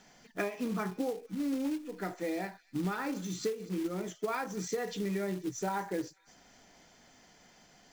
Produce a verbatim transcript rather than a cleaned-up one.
é, embarcou muito café, mais de seis milhões, quase sete milhões de sacas